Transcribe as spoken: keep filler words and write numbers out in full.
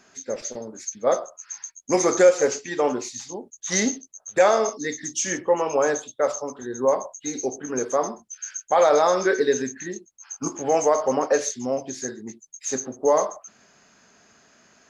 citation de Spivak. Nos auteurs s'inspirent dans le Sisu, qui, dans l'écriture comme un moyen efficace contre les lois qui oppriment les femmes, par la langue et les écrits, nous pouvons voir comment elles se montrent ses limites. C'est pourquoi